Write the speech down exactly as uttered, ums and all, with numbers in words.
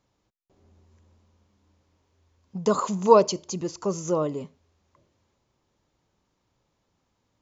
да хватит тебе сказали